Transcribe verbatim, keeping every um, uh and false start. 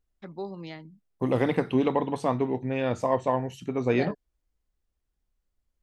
بحبهم يعني. والاغاني كانت طويله برضو، مثلا عندهم اغنيه ساعه وساعه ونص كده زينا. لا